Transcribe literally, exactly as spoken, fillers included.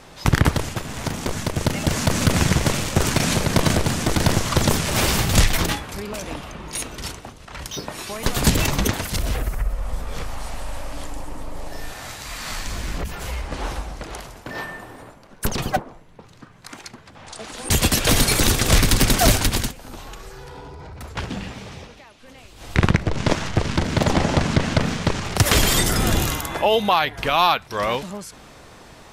Reloading. Oh my god, bro.